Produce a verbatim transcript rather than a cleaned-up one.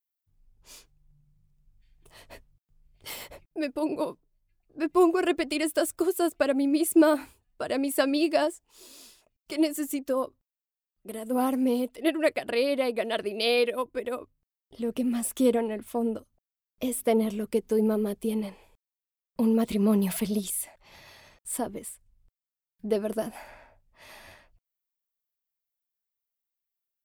Me pongo... Me pongo a repetir estas cosas para mí misma, para mis amigas, que necesito graduarme, tener una carrera y ganar dinero, pero lo que más quiero en el fondo es tener lo que tú y mamá tienen. Un matrimonio feliz, ¿sabes? De verdad.